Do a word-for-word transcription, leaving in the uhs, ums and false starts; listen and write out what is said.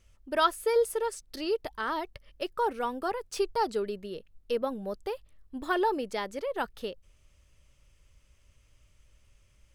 ବ୍ରସେଲ୍‌ସ୍‌ର street art ଏକ ରଙ୍ଗର ଛିଟା ଯୋଡ଼ିଦିଏ ଏବଂ ମୋତେ ଭଲ ମିଜାଜ୍‌ରେ ରଖେ